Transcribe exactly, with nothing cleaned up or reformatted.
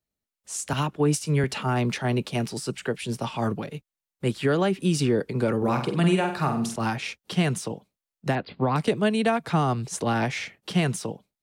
Stop wasting your time trying to cancel subscriptions the hard way. Make your life easier and go to rocketmoney.com slash cancel. That's rocketmoney.com slash cancel.